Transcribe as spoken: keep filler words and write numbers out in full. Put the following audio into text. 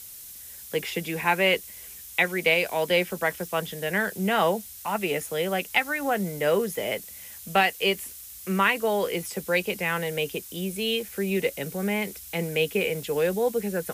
Like, should you have it every day, all day for breakfast, lunch, and dinner? No, obviously. Like, everyone knows it, but it's, my goal is to break it down and make it easy for you to implement and make it enjoyable, because that's the